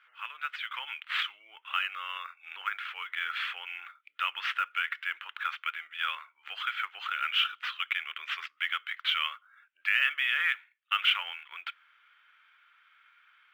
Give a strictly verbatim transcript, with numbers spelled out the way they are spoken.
Hallo und herzlich willkommen zu einer neuen Folge von Double Step Back, dem Podcast, bei dem wir Woche für Woche einen Schritt zurückgehen und uns das Bigger Picture der N B A anschauen. Und